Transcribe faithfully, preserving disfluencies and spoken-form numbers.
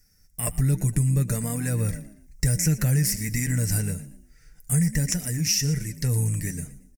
आपलं कुटुंब गमावल्यावर त्याचं काळीज विदीर्ण झालं आणि त्याचं आयुष्य रित होऊन गेलं.